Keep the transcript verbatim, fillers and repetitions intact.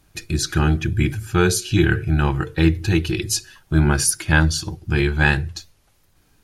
It is going to be the first year in over eight decades we must cancel the event.